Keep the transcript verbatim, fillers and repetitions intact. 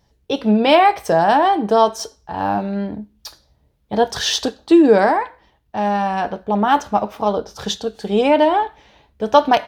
ik merkte dat, um, ja, dat structuur, uh, dat planmatig, maar ook vooral het gestructureerde, dat dat mij